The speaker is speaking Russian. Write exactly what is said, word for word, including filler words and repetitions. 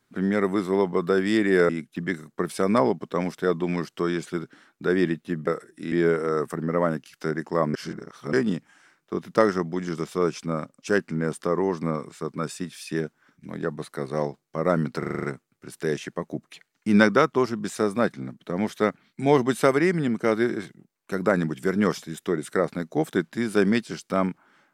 Например, вызвало бы доверие и к тебе как к профессионалу, потому что я думаю, что если доверить тебе и формирование каких-то рекламных решений, то ты также будешь достаточно тщательно и осторожно соотносить все, ну, я бы сказал, параметры предстоящей покупки. Иногда тоже бессознательно, потому что, может быть, со временем, когда ты когда-нибудь вернешься из истории с красной кофтой, ты заметишь там